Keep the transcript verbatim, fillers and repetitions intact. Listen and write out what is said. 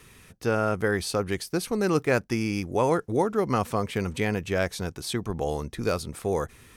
uh, various subjects. This one, they look at the wardrobe malfunction of Janet Jackson at the Super Bowl in two thousand four.